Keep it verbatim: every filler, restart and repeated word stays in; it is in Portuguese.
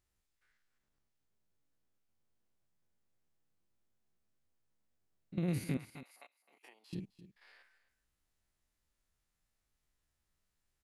Uhum. Entendi.